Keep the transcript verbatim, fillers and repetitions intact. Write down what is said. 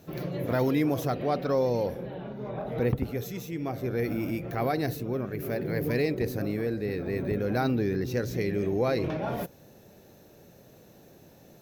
Reunimos a cuatro prestigiosísimas y, re, y, y cabañas y bueno, refer, referentes a nivel de, de, del Holando y del Jersey del Uruguay.